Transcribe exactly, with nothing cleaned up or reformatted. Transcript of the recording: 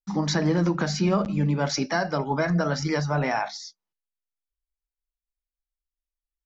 Conseller d'Educació i Universitat del Govern de les Illes Balears.